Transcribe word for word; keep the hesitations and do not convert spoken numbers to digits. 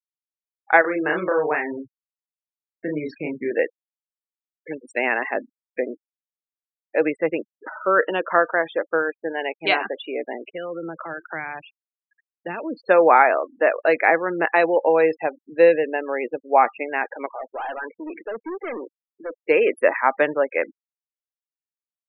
I remember when the news came through that Princess Diana had been, at least I think, hurt in a car crash at first, and then it came yeah. out that she had been killed in the car crash. That was so wild that, like, I rem- I will always have vivid memories of watching that come across live on T V, because I think in the States it happened, like, a,